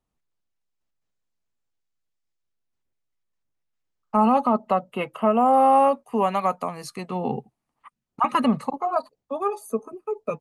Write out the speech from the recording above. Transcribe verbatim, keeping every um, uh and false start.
辛かったっけ？辛くはなかったんですけど、なんかでも唐辛子、唐辛子そこに入った